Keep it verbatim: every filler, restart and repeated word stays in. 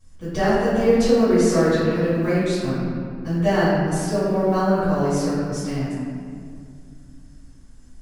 The death of the artillery sergeant had enraged them, and then a still more melancholy circumstance.